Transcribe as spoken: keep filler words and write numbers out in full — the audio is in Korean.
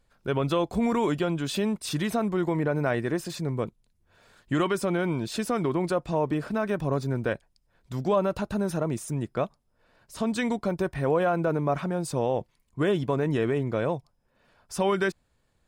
네, 먼저 콩으로 의견 주신 지리산 불곰이라는 아이디를 쓰시는 분. 유럽에서는 시설 노동자 파업이 흔하게 벌어지는데 누구 하나 탓하는 사람이 있습니까? 선진국한테 배워야 한다는 말 하면서 왜 이번엔 예외인가요? 서울대